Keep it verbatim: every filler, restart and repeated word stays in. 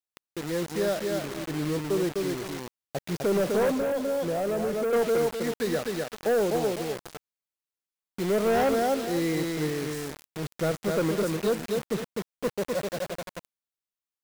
experiencia y experimento de que aquí se me asoma, me habla muy feo, pero quise ya. Oh, no, no. Si no es real, real eh, pues buscar tratamiento.